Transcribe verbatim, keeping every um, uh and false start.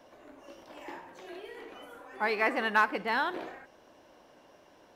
Are you guys gonna knock it down?